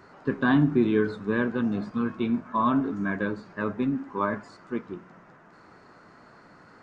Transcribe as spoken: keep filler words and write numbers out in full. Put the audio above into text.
The time periods where the national team earned medals have been quite streaky.